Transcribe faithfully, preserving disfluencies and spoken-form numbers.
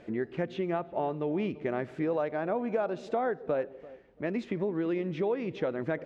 and you're catching up on the week. And I feel like, I know we got to start, but man, these people really enjoy each other. In fact,